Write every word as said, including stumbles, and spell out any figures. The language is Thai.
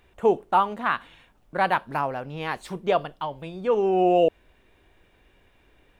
ถูกต้องค่ะระดับเราแล้วเนี่ยชุดเดียวมันเอาไม่อยู่